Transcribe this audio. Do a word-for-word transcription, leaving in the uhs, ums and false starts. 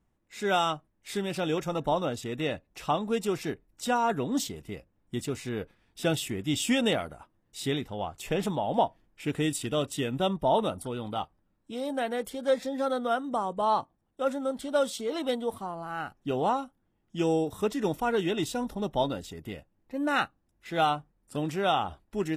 是啊，市面上流传的保暖鞋垫常规就是加绒鞋垫，也就是像雪地靴那样的，鞋里头啊全是毛毛，是可以起到简单保暖作用的。爷爷奶奶贴在身上的暖宝宝，要是能贴到鞋里边就好啦。有啊，有和这种发热原理相同的保暖鞋垫。真的？是啊，总之啊，不止